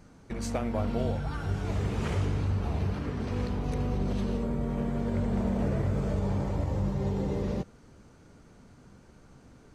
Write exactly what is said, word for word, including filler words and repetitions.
Stung by more.